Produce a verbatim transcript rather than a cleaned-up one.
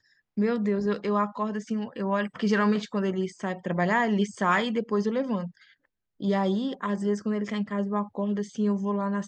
Meu Deus, eu, eu acordo assim, eu olho, porque geralmente quando ele sai pra trabalhar, ele sai e depois eu levanto. E aí, às vezes, quando ele tá em casa, eu acordo assim, eu vou lá na